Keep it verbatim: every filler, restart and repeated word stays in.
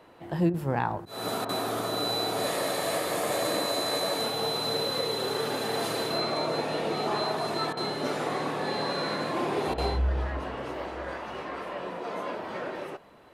the Hoover out.